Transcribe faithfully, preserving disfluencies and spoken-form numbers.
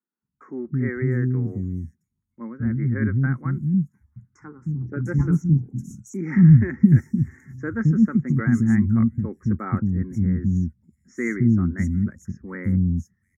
Cool Period, or what was that? Have you heard of that one? Tell us more. So this Tell is yeah. So this is something Graham Hancock talks about in his series on Netflix, where